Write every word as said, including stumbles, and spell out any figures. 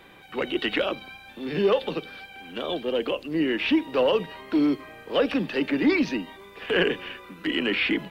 Do I get the job? Yep. Now that I got me a sheepdog, uh, I can take it easy. Being a sheep